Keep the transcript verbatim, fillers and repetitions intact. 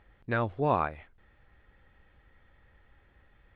Now why?